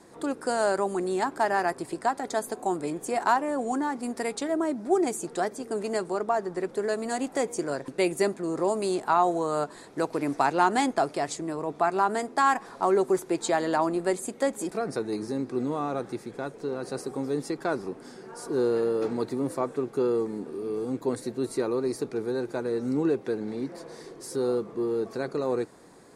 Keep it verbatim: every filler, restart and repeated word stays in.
Că România, care a ratificat această convenție, are una dintre cele mai bune situații când vine vorba de drepturile minorităților. De exemplu, romii au locuri în Parlament, au chiar și un europarlamentar, au locuri speciale la universități. Franța, de exemplu, nu a ratificat această convenție cadru, motivând faptul că în Constituția lor există prevederi care nu le permit să treacă la o